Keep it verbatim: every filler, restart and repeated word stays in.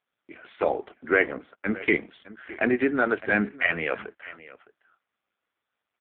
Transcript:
salt, dragons, and kings, and he didn't understand any of it.